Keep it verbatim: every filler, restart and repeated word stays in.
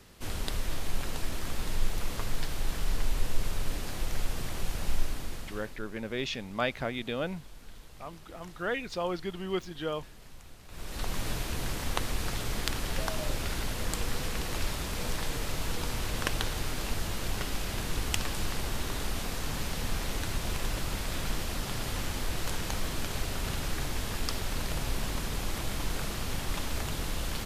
Director of Innovation, Mike, how you doing? I'm, I'm great. It's always good to be with you, Joe.